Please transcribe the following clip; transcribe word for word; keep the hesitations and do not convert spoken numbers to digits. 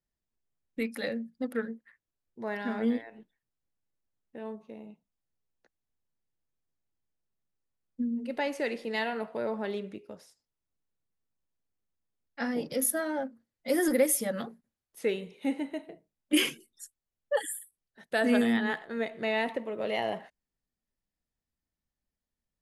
Sí, claro, no hay problema. Bueno, A a mí, ver, tengo que... ¿En qué mm, país se originaron los Juegos Olímpicos? ay, esa, esa es Grecia, ¿no? Sí. Estás, me, Sí, gana- me- me ganaste por goleada.